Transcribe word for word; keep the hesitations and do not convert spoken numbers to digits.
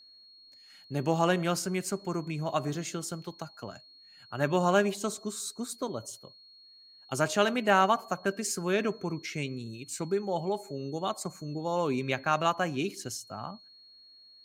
Nebo ale měl jsem něco podobného a vyřešil jsem to takhle. A nebo ale víš co, zkus, zkus tohleto. A začali mi dávat takhle ty svoje doporučení, co by mohlo fungovat, co fungovalo jim, jaká byla ta jejich cesta.